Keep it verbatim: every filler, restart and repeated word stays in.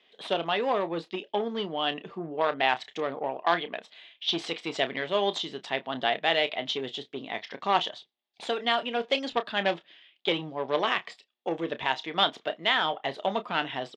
Sotomayor was the only one who wore a mask during oral arguments. She's sixty-seven years old, she's a type one diabetic, and she was just being extra cautious. So now, you know, things were kind of getting more relaxed over the past few months. But now, as Omicron has